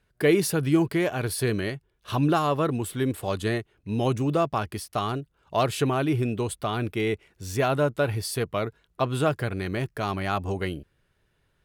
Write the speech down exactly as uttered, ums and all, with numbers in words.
کئی صدیوں کے عرصے میں، حملہ آور مسلم فوجیں موجودہ پاکستان اور شمالی ہندوستان کے زیادہ تر حصے پر قبضہ کرنے میں کامیاب ہو گئیں۔